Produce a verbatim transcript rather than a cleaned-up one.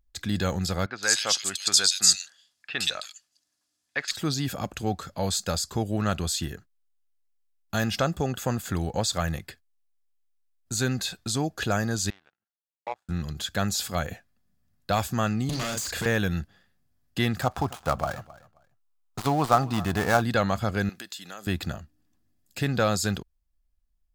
Mitglieder unserer Gesellschaft durchzusetzen, Kinder. Exklusivabdruck aus das Corona-Dossier. Ein Standpunkt von Flo aus Reinig. Sind so kleine Seelen, offen und ganz frei. Darf man niemals quälen, gehen kaputt dabei. So sang die D D R-Liedermacherin Bettina Wegner. Kinder sind